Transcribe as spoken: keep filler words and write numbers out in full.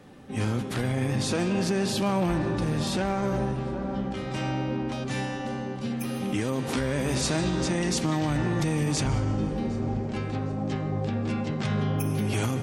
Your presence is my one desire. Your presence is my one desire.